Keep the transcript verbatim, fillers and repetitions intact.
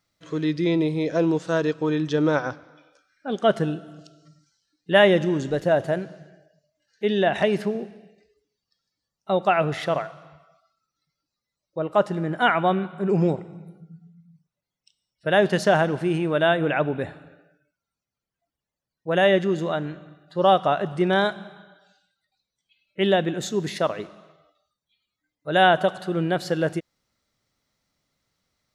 لدينه المفارق للجماعة. القتل لا يجوز بتاتا إلا حيث أوقعه الشرع، والقتل من أعظم الأمور فلا يتساهل فيه ولا يلعب به، ولا يجوز أن تراق الدماء إلا بالأسلوب الشرعي، ولا تقتل النفس التي